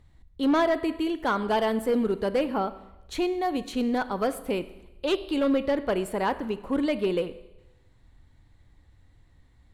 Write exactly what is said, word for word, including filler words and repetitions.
इमारतीतील कामगारांचे मृतदेह छिन्न विछिन्न अवस्थेत एक किलोमीटर परिसरात विखुरले गेले.